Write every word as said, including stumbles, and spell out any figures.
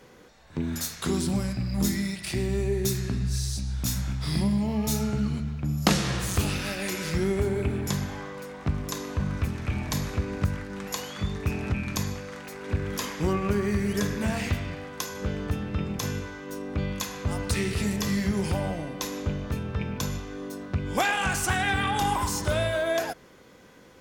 'Cause when we kiss, on fire. Well, late at night, I'm taking you home. Well, I say I wanna stay.